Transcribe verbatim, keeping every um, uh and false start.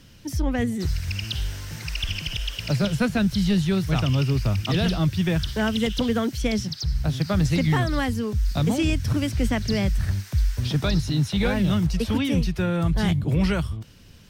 Son, vas-y. Ah, ça, ça c'est un petit ziozio, ça. Oui, c'est un oiseau, ça. Un, là, pi- un pivert. Alors, vous êtes tombé dans le piège. Ah, je sais pas, mais c'est, c'est aigu. C'est pas un oiseau. Ah bon? Essayez de trouver ce que ça peut être. Je sais pas, une, une cigogne. Ouais, non, une petite Écoutez. souris, une petite, euh, un petit ouais. rongeur.